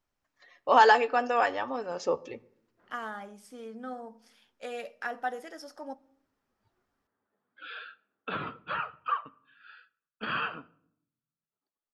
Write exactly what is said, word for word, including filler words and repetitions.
Ojalá que cuando vayamos no sople. Ay, sí, no. Eh, al parecer eso es como